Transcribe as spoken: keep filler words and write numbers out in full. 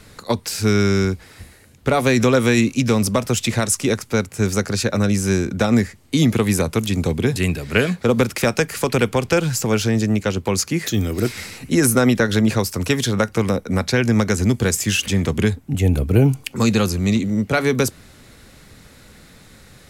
Od y, prawej do lewej idąc, Bartosz Cicharski, ekspert w zakresie analizy danych i improwizator. Dzień dobry. Dzień dobry. Robert Kwiatek, fotoreporter, Stowarzyszenie Dziennikarzy Polskich. Dzień dobry. I jest z nami także Michał Stankiewicz, redaktor naczelny magazynu Prestiż. Dzień dobry. Dzień dobry. Moi drodzy, mieli prawie bez